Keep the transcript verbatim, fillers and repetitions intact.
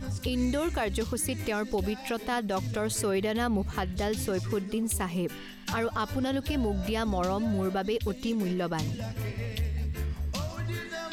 Indoor কাৰ্যসূচীত তেওঁৰ পবিত্ৰতা ডক্টৰ চৈয়দনা মুফাদ্দাল চৈফুদ্দিন চাহেব আৰু আপোনালোকে মোক দিয়া মৰম মোৰ বাবে অতি মূল্যৱান।